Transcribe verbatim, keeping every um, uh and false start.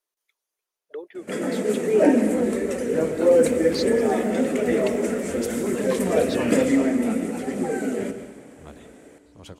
Don't you feel switching back the word is vale, vamos a